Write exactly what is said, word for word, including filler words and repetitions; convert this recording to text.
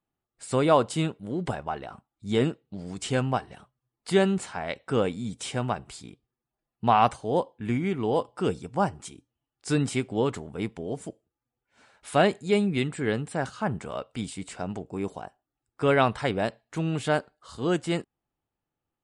索要金五百万两，银五千万两，绢彩各一千万匹，马驮驴骡各以万计，尊其国主为伯父。凡燕云之人在汉者，必须全部归还，各让太原、中山、河间